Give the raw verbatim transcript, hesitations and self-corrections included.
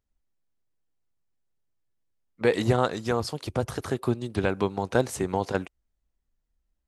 Ben, il y a, un- il y a un son qui est pas très très connu de l'album Mental, c'est Mental.